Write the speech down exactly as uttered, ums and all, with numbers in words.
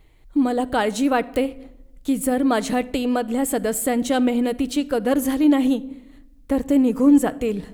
मला काळजी वाटते की जर माझ्या टीममधल्या सदस्यांच्या मेहनतीची कदर झाली नाही तर ते निघून जातील.